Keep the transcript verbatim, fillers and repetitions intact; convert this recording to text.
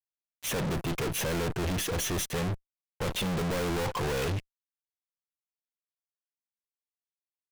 said the ticket seller to his assistant, watching the boy walk away.